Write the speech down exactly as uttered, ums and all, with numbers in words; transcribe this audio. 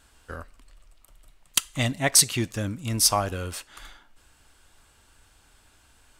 and execute them inside of